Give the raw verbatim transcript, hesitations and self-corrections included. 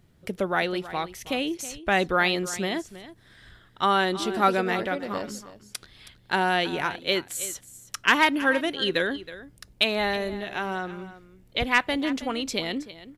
at the Riley Fox case by Brian Smith on Chicago Mag dot com. Uh, yeah, it's, I hadn't heard of it either. And um, it happened in twenty ten.